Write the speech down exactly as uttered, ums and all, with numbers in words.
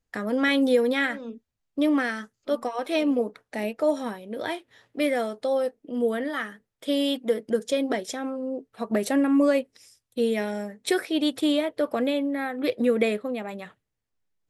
Cảm ơn Mai nhiều nha. Ừ. Nhưng mà tôi có thêm một cái câu hỏi nữa ấy. Bây giờ tôi muốn là thi được được trên bảy trăm hoặc bảy trăm năm mươi, thì ờ, trước khi đi thi ấy tôi có nên ờ, luyện nhiều đề không nhỉ bà nhỉ?